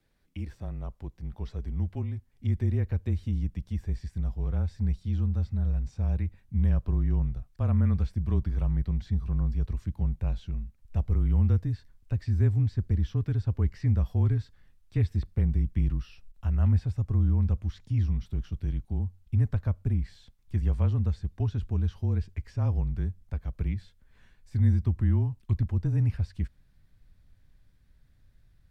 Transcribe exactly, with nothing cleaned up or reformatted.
Ήρθαν από την Κωνσταντινούπολη, η εταιρεία κατέχει ηγετική θέση στην αγορά, συνεχίζοντας να λανσάρει νέα προϊόντα, παραμένοντας στην πρώτη γραμμή των σύγχρονων διατροφικών τάσεων. Τα προϊόντα της ταξιδεύουν σε περισσότερες από εξήντα χώρες και στις πέντε υπήρους. Ανάμεσα στα προϊόντα που σκίζουν στο εξωτερικό είναι τα Caprice, και διαβάζοντας σε πόσες πολλές χώρες εξάγονται τα Caprice, συνειδητοποιώ ότι ποτέ δεν είχα σκεφτεί